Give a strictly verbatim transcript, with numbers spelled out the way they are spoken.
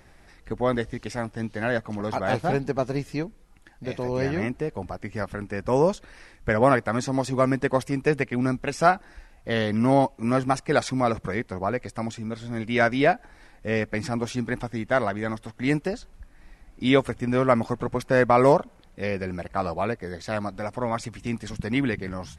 que puedan decir que sean centenarias como lo es Baeza. Al frente Patricio de todo ello. Con Patricia al frente de todos. Pero bueno, que también somos igualmente conscientes de que una empresa eh, no, no es más que la suma de los proyectos, ¿vale? Que estamos inmersos en el día a día, eh, pensando siempre en facilitar la vida a nuestros clientes y ofreciéndoles la mejor propuesta de valor eh, del mercado, ¿vale? Que sea de la forma más eficiente y sostenible que nos